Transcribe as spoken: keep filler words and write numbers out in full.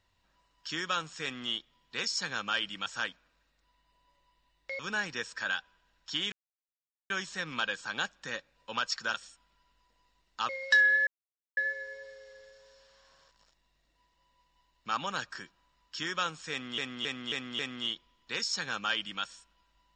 きゅうばん線に列車が参ります。危ないですから黄色い線まで下がってお待ちください。あまもなくきゅうばん線に列車が参ります。